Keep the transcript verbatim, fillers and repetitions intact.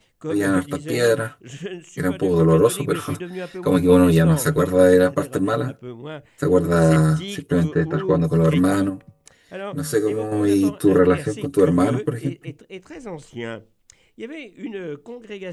Co- había eh, hartas Disons, piedras, je, je suis era un pas poco d'accord, doloroso, Yannick, mais pero je suis devenu un peu como que uno ya no se reconnaissant, acuerda de las partes un malas, peu moins se acuerda sceptique ou, simplemente de estar ou jugando con los critique. hermanos. Alors, No sé et vous cómo, pouvez y entendre tu un relación verset con tus hermanos, curieux por et, ejemplo. et- et très ancien. Il y avait une congrégation